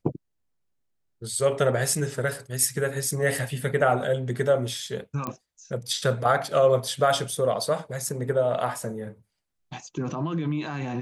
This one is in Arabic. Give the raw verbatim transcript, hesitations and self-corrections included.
بالظبط، انا بحس ان الفراخ تحس كده، تحس ان هي خفيفه كده على القلب كده، مش بالظبط. ما بتشبعكش، اه ما بتشبعش بسرعه، صح؟ بحس ان كده احسن يعني. بس بتبقى طعمها جميل، آه يعني